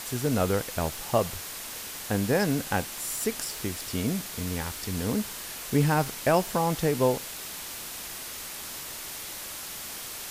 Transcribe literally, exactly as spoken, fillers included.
This is another Elf hub. And then at six fifteen in the afternoon, we have Elf Roundtable